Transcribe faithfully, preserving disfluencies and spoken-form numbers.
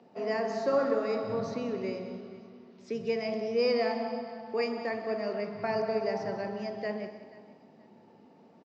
Solo es posible si quienes lideran cuentan con el respaldo y las herramientas necesarias.